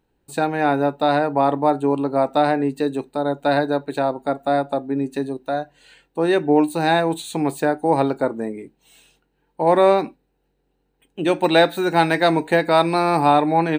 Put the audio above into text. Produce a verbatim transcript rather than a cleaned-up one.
समस्या में आ जाता है, बार बार जोर लगाता है, नीचे झुकता रहता है, जब पेशाब करता है तब भी नीचे झुकता है, तो ये बोल्ट्स हैं उस समस्या को हल कर देंगी। और जो प्रोलैप्स दिखाने का मुख्य कारण हार्मोन